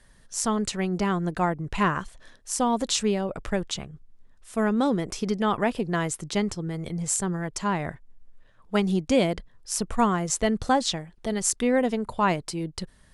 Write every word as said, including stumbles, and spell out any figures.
sauntering down the garden path, saw the trio approaching. For a moment he did not recognize the gentleman in his summer attire. When he did, surprise, then pleasure, then a spirit of inquietude took